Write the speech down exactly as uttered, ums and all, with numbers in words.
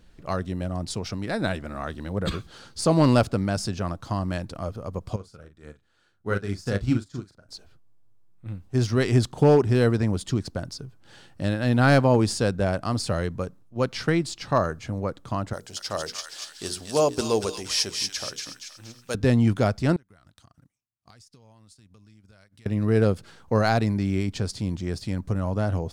argument on social media, not even an argument, whatever. Someone left a message on a comment of, of a post that I did where they said he was too expensive. Mm. His his quote, his everything was too expensive. And and I have always said that, I'm sorry, but what trades charge and what contractors charge is well below what they should be charging. Mm-hmm. But then you've got the underground economy. I still honestly believe that getting rid of or adding the H S T and G S T and putting all that whole